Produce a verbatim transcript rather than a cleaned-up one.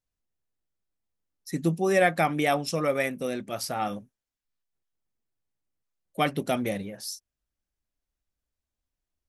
Si tú pudieras cambiar un solo evento del pasado, ¿cuál tú cambiarías?